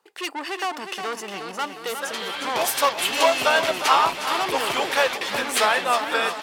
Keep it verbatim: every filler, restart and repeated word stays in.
피고 해가 더 길어지는 이맘때쯤부터